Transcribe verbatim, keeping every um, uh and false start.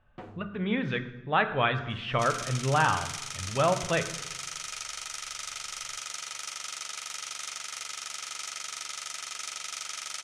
Let the music likewise be sharp and loud and well placed.